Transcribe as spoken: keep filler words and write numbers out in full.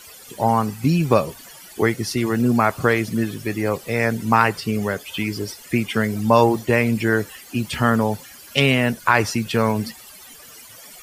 on Vevo, where you can see Renew My Praise music video and my team reps Jesus featuring Mo Danger, Eternal, and Icy Jones.